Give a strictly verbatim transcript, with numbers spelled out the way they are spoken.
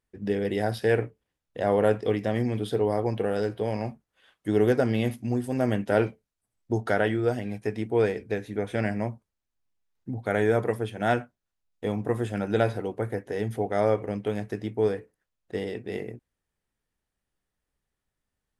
deberías hacer ahora, ahorita mismo, entonces lo vas a controlar del todo, ¿no? Yo creo que también es muy fundamental buscar ayudas en este tipo de, de situaciones, ¿no? Buscar ayuda profesional, eh, un profesional de la salud pues que esté enfocado de pronto en este tipo de, de, de,